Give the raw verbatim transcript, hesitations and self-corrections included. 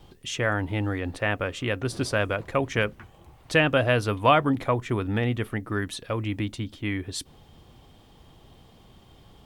Sharon Henry in Tampa. She had this to say about culture. Tampa has a vibrant culture with many different groups, L G B T Q, Hispanic,